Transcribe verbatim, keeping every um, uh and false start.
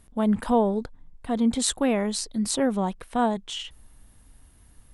When cold, cut into squares and serve like fudge.